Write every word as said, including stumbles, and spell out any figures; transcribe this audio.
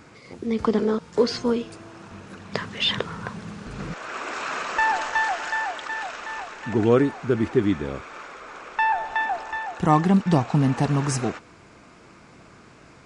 Neko da me usvoji, da bi želela. Govori da bih te video. Program dokumentarnog zvuka.